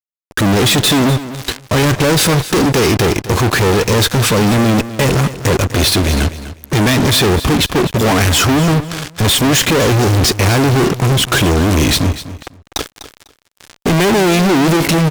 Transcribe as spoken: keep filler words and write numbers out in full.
gymnasietiden, og jeg er glad for den dag i dag at kunne kalde Asger for en af mine aller, allerbedste venner. En mand, jeg sætter pris på på grund af hans humor, hans nysgerrighed, hans ærlighed og hans kloge væsen. En mand er ikke i udvikling,